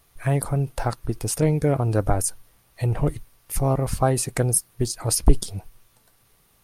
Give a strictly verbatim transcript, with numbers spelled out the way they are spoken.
Eye contact with the stranger on the bus, and hold it for five seconds without speaking.